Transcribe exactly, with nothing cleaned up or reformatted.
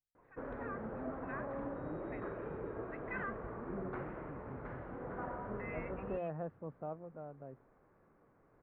Você é responsável da, das